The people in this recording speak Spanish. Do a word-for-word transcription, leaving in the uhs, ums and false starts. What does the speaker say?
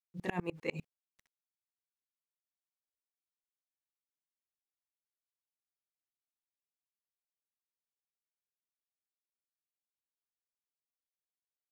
trámite.